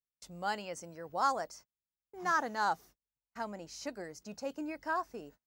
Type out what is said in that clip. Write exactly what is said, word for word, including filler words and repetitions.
Money is in your wallet? Not enough. How many sugars do you take in your coffee?